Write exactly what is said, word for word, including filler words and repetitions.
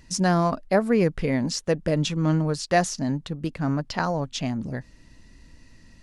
It's now every appearance that Benjamin was destined to become a tallow chandler.